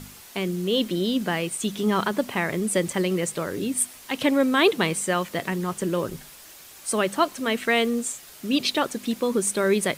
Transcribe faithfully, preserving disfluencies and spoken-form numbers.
And maybe by seeking out other parents and telling their stories, I can remind myself that I'm not alone. So I talked to my friends, reached out to people whose stories I'd